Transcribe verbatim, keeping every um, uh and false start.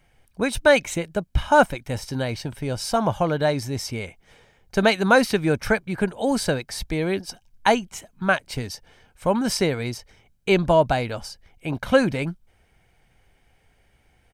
which makes it the perfect destination for your summer holidays this year. To make the most of your trip, you can also experience eight matches from the series in Barbados, including